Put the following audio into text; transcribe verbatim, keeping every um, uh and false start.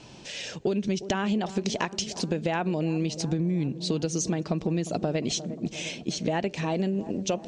Und mich dahin auch wirklich aktiv zu bewerben und mich zu bemühen. So, das ist mein Kompromiss. Aber wenn ich, ich werde keinen Job